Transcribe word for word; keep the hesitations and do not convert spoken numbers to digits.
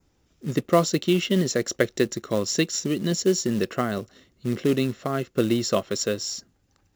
The prosecution is expected to call six witnesses in the trial, including five Police officers.